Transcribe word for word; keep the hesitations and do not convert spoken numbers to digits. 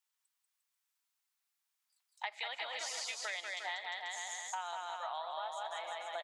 I feel like it was super intense um, for all of us, and I like